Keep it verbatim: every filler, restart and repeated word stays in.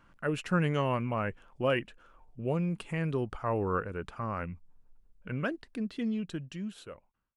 I was turning on my light one candle power at a time, and meant to continue to do so.